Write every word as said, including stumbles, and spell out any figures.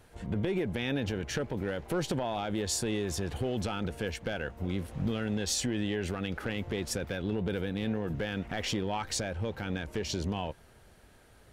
The big advantage of a triple grip, first of all, obviously, is it holds on to fish better. We've learned this through the years running crankbaits, that that little bit of an inward bend actually locks that hook on that fish's mouth.